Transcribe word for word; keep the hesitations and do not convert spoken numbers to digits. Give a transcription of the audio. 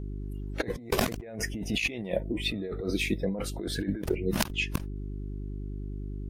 Какие океанские течения, усилия по защите морской среды даже не замечены.